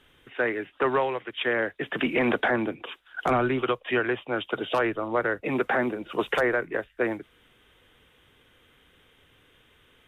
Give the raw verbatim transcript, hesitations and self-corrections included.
say is the role of the chair is to be independent. And I'll leave it up to your listeners to decide on whether independence was played out yesterday in the